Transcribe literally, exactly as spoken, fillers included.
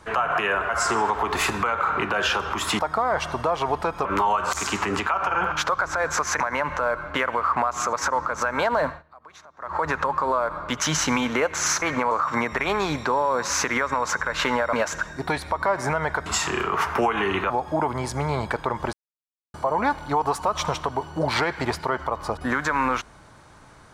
этапе от него какой-то фидбэк и дальше отпустить. Такая, что даже вот это... Наладить какие-то индикаторы. Что касается с момента первых массового срока замены, обычно проходит около пяти-семи лет с среднего внедрений до серьезного сокращения мест. И то есть пока динамика в поле уровня изменений, которым предстоит пару лет, его достаточно, чтобы уже перестроить процесс. Людям нужно